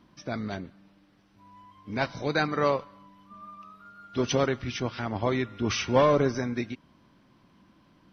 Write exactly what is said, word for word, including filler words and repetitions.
من نه خودم را دچار پیچ و خم‌های دشوار زندگی